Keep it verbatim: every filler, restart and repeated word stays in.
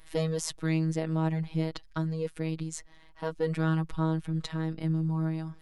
Famous springs at modern Hit on the Euphrates have been drawn upon from time immemorial.